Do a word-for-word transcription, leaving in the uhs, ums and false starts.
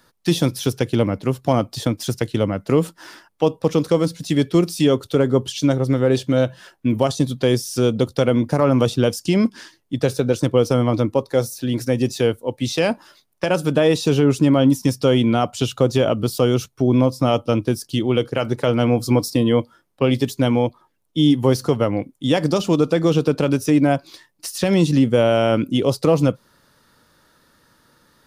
tysiąc trzysta kilometrów, ponad tysiąc trzysta kilometrów. Po początkowym sprzeciwie Turcji, o którego przyczynach rozmawialiśmy właśnie tutaj z doktorem Karolem Wasilewskim i też serdecznie polecamy wam ten podcast, link znajdziecie w opisie. Teraz wydaje się, że już niemal nic nie stoi na przeszkodzie, aby Sojusz Północnoatlantycki uległ radykalnemu wzmocnieniu politycznemu i wojskowemu. Jak doszło do tego, że te tradycyjne, wstrzemięźliwe i ostrożne